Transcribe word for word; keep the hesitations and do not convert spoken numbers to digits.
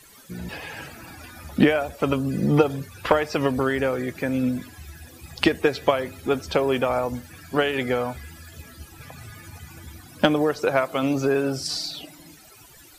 Yeah, for the the price of a burrito, you can get this bike that's totally dialed, ready to go. And the worst that happens is